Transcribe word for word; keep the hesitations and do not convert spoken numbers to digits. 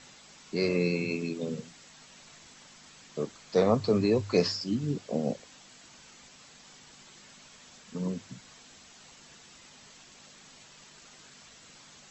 Eh, tengo entendido que sí. Eh, mm,